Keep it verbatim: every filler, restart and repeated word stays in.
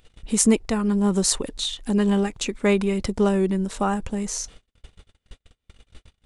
He snicked down another switch, and an electric radiator glowed in the fireplace.